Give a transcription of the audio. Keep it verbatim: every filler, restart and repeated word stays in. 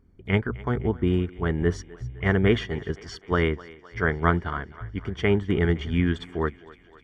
The anchor point will be when this animation is displayed during runtime. You can change the image used for